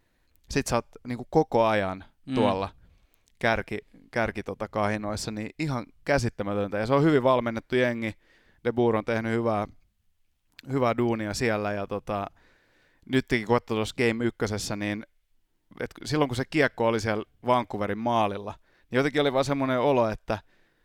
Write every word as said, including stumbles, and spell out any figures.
sit sä oot niinku koko ajan mm. tuolla kärki, kärki tota kahinoissa, niin ihan käsittämätöntä. Ja se on hyvin valmennettu jengi. De Boer on tehnyt hyvää, hyvää duunia siellä. Ja tota, nytkin kun ottoi tuossa Game ykkösessä, niin et silloin kun se kiekko oli siellä Vancouverin maalilla, niin jotenkin oli vaan semmoinen olo, että